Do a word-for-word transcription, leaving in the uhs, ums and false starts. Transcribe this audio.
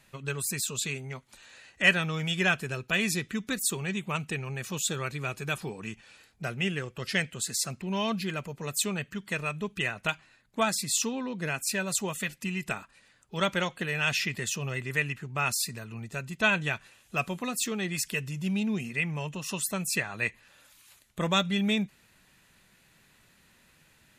dello stesso segno. Erano emigrate dal paese più persone di quante non ne fossero arrivate da fuori. Dal milleottocentosessantuno a oggi la popolazione è più che raddoppiata, quasi solo grazie alla sua fertilità. Ora però che le nascite sono ai livelli più bassi dall'Unità d'Italia, la popolazione rischia di diminuire in modo sostanziale. Probabilmente